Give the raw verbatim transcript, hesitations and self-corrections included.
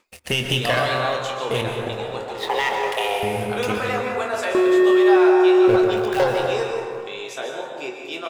Crítica. No, no, chico, bien, ojalá que. Hay una pelea muy buena, ¿sabes? Esto, mira, tiene una título de Miguel. Eh, sabemos que tiene